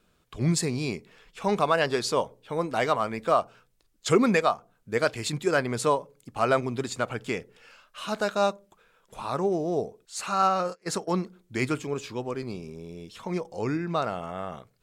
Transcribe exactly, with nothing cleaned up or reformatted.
동생이 형 가만히 앉아있어. 형은 나이가 많으니까 젊은 내가 내가 대신 뛰어다니면서 이 반란군들을 진압할게 하다가 과로 사에서 온 뇌졸중으로 죽어버리니 형이 얼마나